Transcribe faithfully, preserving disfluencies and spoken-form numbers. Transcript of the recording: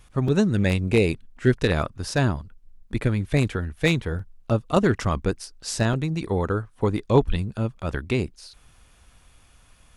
From within the main gate drifted out the sound, becoming fainter and fainter, of other trumpets sounding the order for the opening of other gates.